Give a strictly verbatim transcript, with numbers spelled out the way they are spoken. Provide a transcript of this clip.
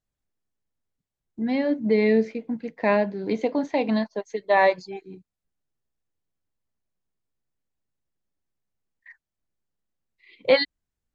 Meu Deus, que complicado. E você consegue na sua cidade?